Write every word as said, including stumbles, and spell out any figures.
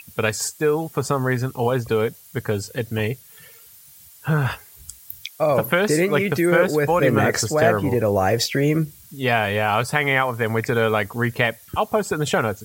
but I still, for some reason, always do it because it's me. Oh, the first, didn't like, you do it with the Next Web? You did a live stream? Yeah, yeah. I was hanging out with them. We did a like recap. I'll post it in the show notes.